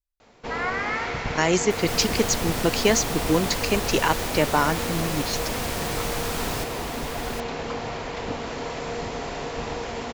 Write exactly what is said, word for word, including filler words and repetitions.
Reise für Tickets vom Verkehrsverbund kennt die App der Bahn noch nicht.